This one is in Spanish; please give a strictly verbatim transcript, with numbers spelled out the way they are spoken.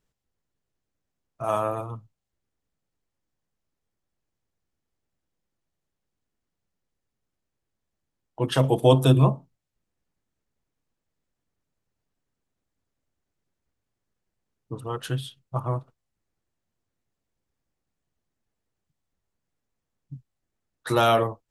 Ah, con chapopote, ¿no? Los baches. Ajá. Claro.